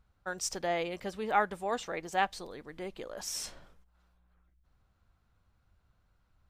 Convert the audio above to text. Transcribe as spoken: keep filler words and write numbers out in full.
returns today, because we our divorce rate is absolutely ridiculous.